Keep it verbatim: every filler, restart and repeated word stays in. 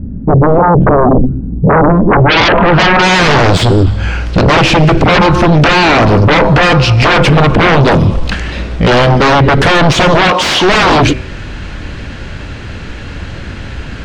to belong to the nation departed from God and brought God's judgment upon them, and they become somewhat slaves